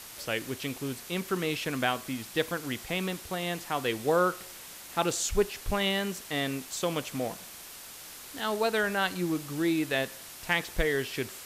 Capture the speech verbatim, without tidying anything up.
site, which includes information about these different repayment plans, how they work, how to switch plans, and so much more. Now, whether or not you agree that taxpayers should